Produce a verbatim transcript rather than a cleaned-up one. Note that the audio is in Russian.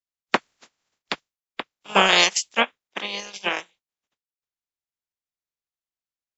маэстро приезжай